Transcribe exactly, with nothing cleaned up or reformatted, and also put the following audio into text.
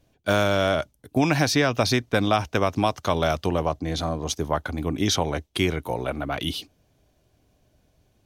Kun he sieltä sitten lähtevät matkalle ja tulevat niin sanotusti vaikka niin kuin isolle kirkolle nämä ihmiset,